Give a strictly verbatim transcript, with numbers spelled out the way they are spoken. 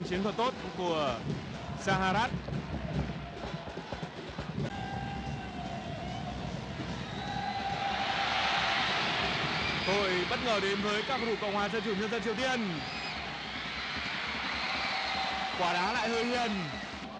Chiến thuật tốt của Saharat. Cơ hội bất ngờ đến với các cầu thủ Cộng hòa Dân chủ Nhân dân Triều Tiên. Quả đá lại hơi hiền.